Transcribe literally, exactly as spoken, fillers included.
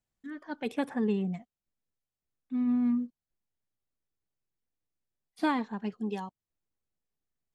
ถ้าถ้าไปเที่ยวทะเลเนี่ยอืมใช่ค่ะไปคนเดียว